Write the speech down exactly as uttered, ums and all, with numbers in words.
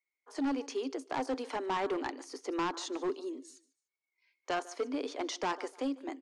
Rationalität ist also die Vermeidung eines systematischen Ruins. Das finde ich ein starkes Statement.